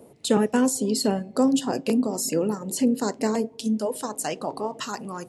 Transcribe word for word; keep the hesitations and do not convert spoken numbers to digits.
在巴士上，剛才經過小欖青發街，見到發仔哥哥拍外景